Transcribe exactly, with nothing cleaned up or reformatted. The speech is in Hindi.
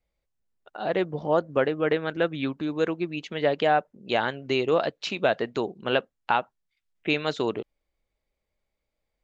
अरे बहुत बड़े बड़े मतलब यूट्यूबरों के बीच में जाके आप ज्ञान दे रहे हो, अच्छी बात है, दो मतलब आप फेमस हो रहे